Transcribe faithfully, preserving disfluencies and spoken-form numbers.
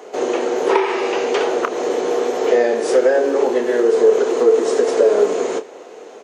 And so then what we're going to do is we're going to put both these sticks down